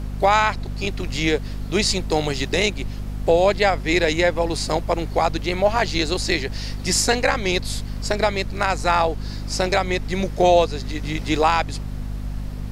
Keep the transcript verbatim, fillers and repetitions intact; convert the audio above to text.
quarto, quinto dia dos sintomas de dengue, pode haver aí a evolução para um quadro de hemorragias, ou seja, de sangramentos, sangramento nasal, sangramento de mucosas, de, de, de lábios,